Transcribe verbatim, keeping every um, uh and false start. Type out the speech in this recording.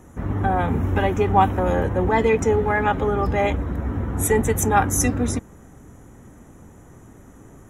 Um, but I did want the, the weather to warm up a little bit. Since it's not super, super